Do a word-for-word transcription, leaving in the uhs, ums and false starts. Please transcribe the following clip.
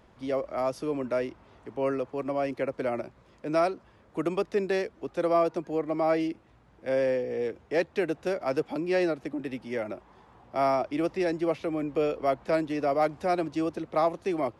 ഈ അസുഖമുണ്ടായി ഇപ്പോൾ പൂർണ്ണമായും കിടപ്പിലാണ്. എന്നാൽ കുടുംബത്തിൻ്റെ ഉത്തരവാദിത്വം പൂർണ്ണമായി ഏറ്റെടുത്ത് അത് ഭംഗിയായി നടത്തിക്കൊണ്ടിരിക്കുകയാണ്. ഇരുപത്തി അഞ്ച് വർഷം മുൻപ് വാഗ്ദാനം ചെയ്ത ആ വാഗ്ദാനം ജീവിതത്തിൽ പ്രാവർത്തികമാക്കി.